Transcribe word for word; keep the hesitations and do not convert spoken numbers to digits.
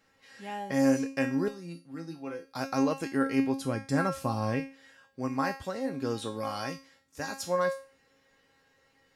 And Yes. and really, really what it, I, I love that you're able to identify when my plan goes awry. That's when I